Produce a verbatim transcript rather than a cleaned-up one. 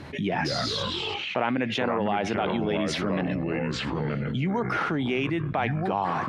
Yes. yes. But I'm going to generalize about you ladies for a minute. You were created by God.